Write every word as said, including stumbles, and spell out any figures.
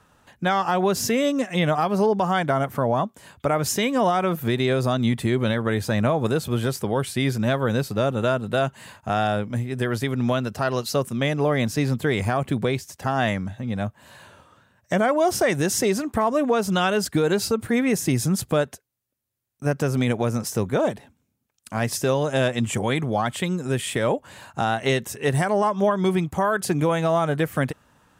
Now, I was seeing, you know, I was a little behind on it for a while, but I was seeing a lot of videos on YouTube and everybody saying, oh, well, this was just the worst season ever, and this, da, da, da, da, da. Uh, there was even one that titled itself The Mandalorian Season three, How to Waste Time, you know. And I will say this season probably was not as good as the previous seasons, but that doesn't mean it wasn't still good. I still uh, enjoyed watching the show. Uh, it, it had a lot more moving parts and going a lot of different